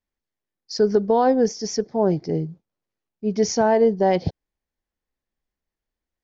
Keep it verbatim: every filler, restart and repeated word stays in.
So the boy was disappointed. He decided that